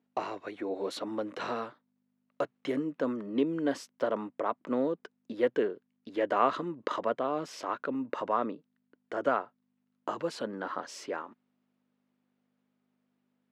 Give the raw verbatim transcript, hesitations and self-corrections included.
आवयोः सम्बन्धः अत्यन्तं निम्नस्तरं प्राप्नोत् यत् यदाहं भवता साकं भवामि तदा अवसन्नः स्याम्।